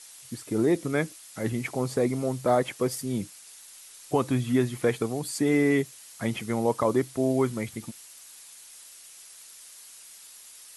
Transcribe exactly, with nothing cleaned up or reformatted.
o esqueleto, né? A gente consegue montar, tipo assim, quantos dias de festa vão ser, a gente vê um local depois, mas a gente tem que